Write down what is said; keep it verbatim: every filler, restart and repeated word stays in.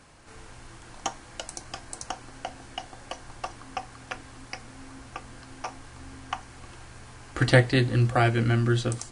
Protected and private members of